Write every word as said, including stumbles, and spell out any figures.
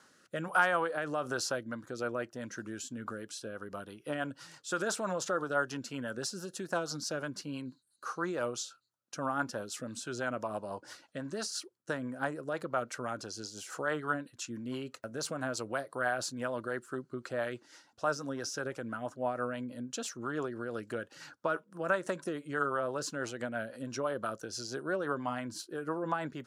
And I always, I love this segment because I like to introduce new grapes to everybody. And so this one, we'll start with Argentina. This is the two thousand seventeen Crios Torrontés from Susana Babo. And this thing I like about Torrontés is it's fragrant, it's unique. This one has a wet grass and yellow grapefruit bouquet, pleasantly acidic and mouthwatering, and just really, really good. But what I think that your uh, listeners are going to enjoy about this is it really reminds, it'll remind people